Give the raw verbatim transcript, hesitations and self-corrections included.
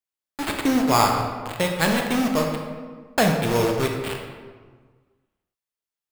To one, take anything but thank you always.